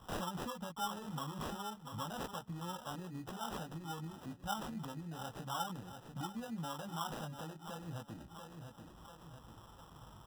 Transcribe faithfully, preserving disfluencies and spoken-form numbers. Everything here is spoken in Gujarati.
સંશોધકોએ મનુષ્યો, વનસ્પતિઓ અને નીચલા સજીવોની ઇઠ્યાસી જનીન રચનાઓને બુલિયન મોડેલમાં સંકલિત કરી હતી.